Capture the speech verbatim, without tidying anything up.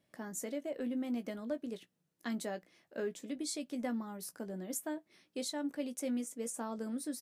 kansere ve ölüme neden olabilir. Ancak ölçülü bir şekilde maruz kalınırsa yaşam kalitemiz ve sağlığımız